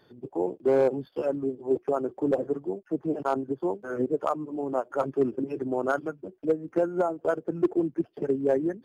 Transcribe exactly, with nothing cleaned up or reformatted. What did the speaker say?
ድቆ በውስጥ ያሉ ህዝቦቿን እኩል አድርጎ ፍትህን አንግሶ የተጣመመውን አካንቶል ለሄድ መሆን አለበት። ስለዚህ ከዛ አንፃር ትልቁን ፒክቸር ያያየን